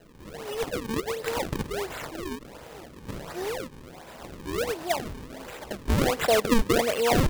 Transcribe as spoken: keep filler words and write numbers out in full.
Okay, keep doing it, you want?